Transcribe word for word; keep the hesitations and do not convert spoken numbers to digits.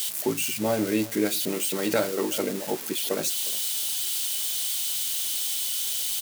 kutsus maailma riiki üles tunnustama Ida-Jeruusalemma hoopis Palestiinat.